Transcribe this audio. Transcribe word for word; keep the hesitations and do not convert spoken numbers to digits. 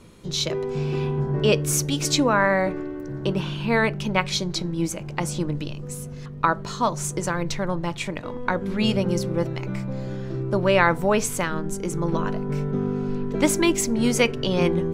It speaks to our inherent connection to music as human beings. Our pulse is our internal metronome. Our breathing is rhythmic. The way our voice sounds is melodic. This makes music in